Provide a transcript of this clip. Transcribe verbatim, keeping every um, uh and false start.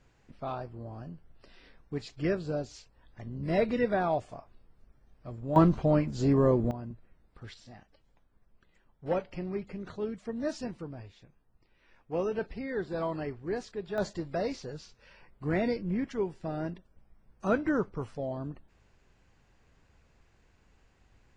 five one, which gives us a negative alpha of one point zero one percent. What can we conclude from this information? Well, it appears that on a risk-adjusted basis, Granite Mutual Fund underperformed